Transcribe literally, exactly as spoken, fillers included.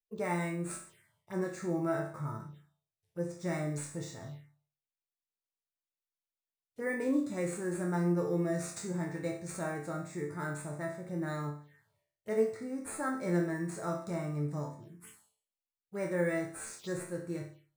Gangs and the Trauma of Crime with James Fisher. There are many cases among the almost two hundred episodes on True Crime South Africa now that include some elements of gang involvement, whether it's just at the